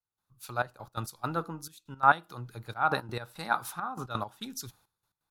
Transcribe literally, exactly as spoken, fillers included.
vielleicht auch dann zu anderen Süchten neigt und äh, gerade in der Phase dann auch viel zu